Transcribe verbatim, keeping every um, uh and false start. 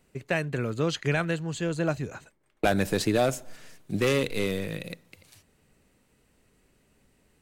Está entre los dos grandes museos de la ciudad. La necesidad de... Eh,